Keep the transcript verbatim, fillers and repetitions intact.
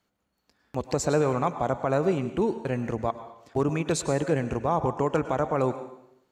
மொத்த செலவு எவ்வளோனா பரப்பளவு இன்ட்டு ரெண்டு ரூபா. ஒரு மீட்டர் ஸ்கொயருக்கு ரெண்டு ரூபா. அப்போ டோட்டல் பரப்பளவு